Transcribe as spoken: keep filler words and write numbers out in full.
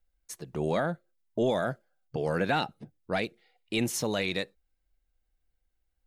the door or board it up, right? Insulate it.